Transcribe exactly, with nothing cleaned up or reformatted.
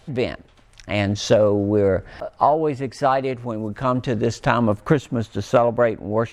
event. And so we're always excited when we come to this time of Christmas to celebrate and worship